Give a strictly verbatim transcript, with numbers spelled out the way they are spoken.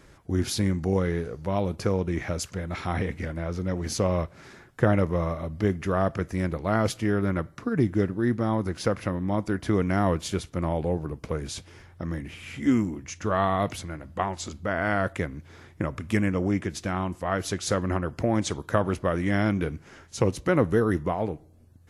we've seen, boy, volatility has been high again, hasn't it? We saw kind of a, a big drop at the end of last year, then a pretty good rebound with the exception of a month or two, and now it's just been all over the place. I mean, huge drops, and then it bounces back, and, you know, beginning of the week it's down five, six, seven hundred points. It recovers by the end, and so it's been a very volatile,